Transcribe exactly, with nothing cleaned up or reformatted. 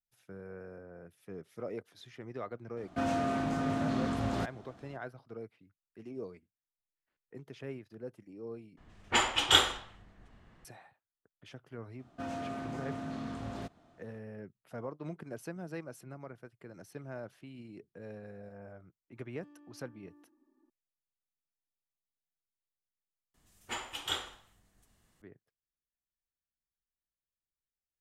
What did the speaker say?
في في في رأيك في السوشيال ميديا وعجبني رأيك جدا. انا دلوقتي معايا موضوع تاني عايز اخد رأيك فيه، الاي اي. انت شايف دلوقتي الاي اي صح بشكل رهيب، بشكل مرعب؟ آه فبرضه ممكن نقسمها زي ما قسمناها المره اللي فاتت كده، نقسمها في آه ايجابيات وسلبيات. إيجابيات.